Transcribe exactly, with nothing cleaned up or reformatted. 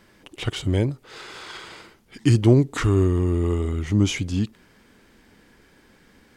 chaque semaine. Et donc, euh, je me suis dit